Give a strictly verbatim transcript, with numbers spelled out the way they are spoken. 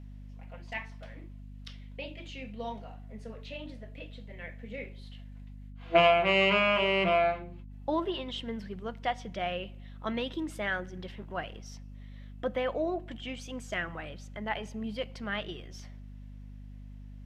like on a saxophone, make the tube longer, and so it changes the pitch of the note produced. All the instruments we've looked at today are making sounds in different ways, but they're all producing sound waves, and that is music to my ears.